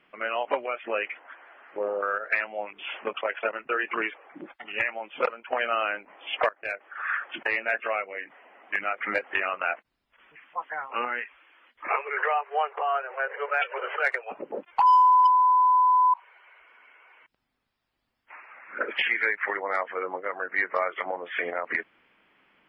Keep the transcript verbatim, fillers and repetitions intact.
I mean, off of Westlake, where ambulance looks like seven thirty-three, the ambulance seven twenty-nine, park that. Stay in that driveway. Do not commit beyond that. Fuck out. All right. I'm going to drop one pod and let's go back for the second one. Chief eight forty-one Alpha, Montgomery, be advised I'm on the scene. I'll be